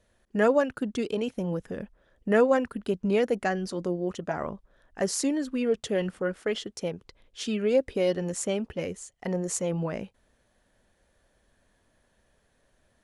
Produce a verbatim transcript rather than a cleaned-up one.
No one could do anything with her. No one could get near the guns or the water barrel. As soon as we returned for a fresh attempt, she reappeared in the same place and in the same way.